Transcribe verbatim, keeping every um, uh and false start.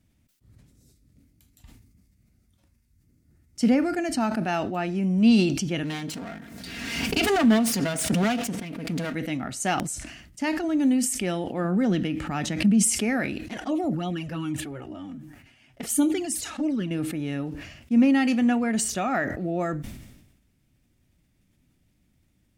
Today we're going to talk about why you need to get a mentor. Even though most of us would like to think we can do everything ourselves, tackling a new skill or a really big project can be scary and overwhelming going through it alone. If something is totally new for you, you may not even know where to start or